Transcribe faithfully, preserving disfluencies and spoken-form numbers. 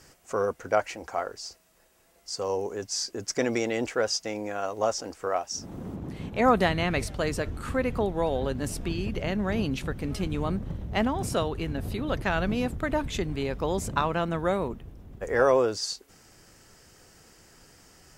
for production cars. So it's, it's going to be an interesting uh, lesson for us. Aerodynamics plays a critical role in the speed and range for Continuum, and also in the fuel economy of production vehicles out on the road. The aero is